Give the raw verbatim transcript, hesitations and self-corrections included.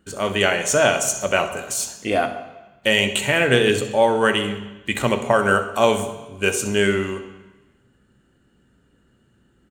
of the I S S about this. Yeah. And Canada is already become a partner of this new